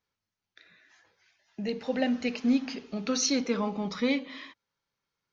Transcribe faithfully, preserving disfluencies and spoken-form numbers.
Des problèmes techniques ont aussi été rencontrés.